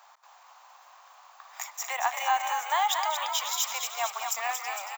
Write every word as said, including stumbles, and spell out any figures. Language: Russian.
сбер а ты а ты знаешь что у меня через четыре дня будет день рождения